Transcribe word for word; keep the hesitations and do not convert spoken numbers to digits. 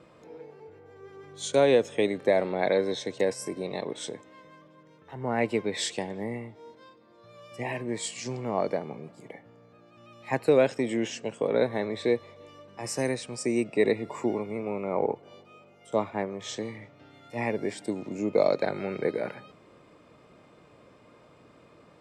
شاید خیلی در معرض شکستگی نباشه، اما اگه بشکنه دردش جون آدمو میگیره. حتی وقتی جوش میخوره همیشه اثرش مثل یه گره کور میمونه و تا همیشه دردش تو وجود آدم موندگاره.